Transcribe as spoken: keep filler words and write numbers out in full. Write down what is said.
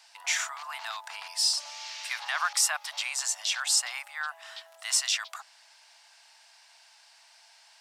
and truly know peace. If you've never accepted Jesus as your Savior, this is your